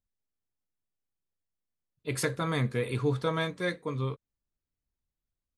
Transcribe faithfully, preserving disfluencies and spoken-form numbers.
Exactamente, y justamente cuando